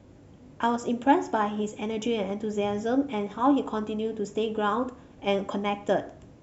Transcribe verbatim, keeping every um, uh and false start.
I was impressed by his energy and enthusiasm and how he continued to stay grounded and connected